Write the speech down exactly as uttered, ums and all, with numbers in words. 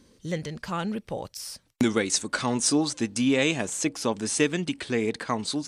Lyndon Khan reports. In the race for councils, the D A has six of the seven declared councils